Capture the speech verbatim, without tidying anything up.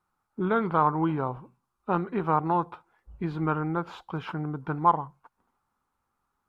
Llan daɣen wiyaḍ am Evernote i zemren ad sseqdecen medden merra.